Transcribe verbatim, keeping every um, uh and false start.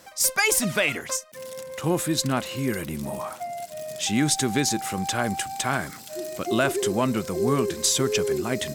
Space invaders! Toph is not here anymore. She used to visit from time to time, but left to wander the world in search of enlightenment.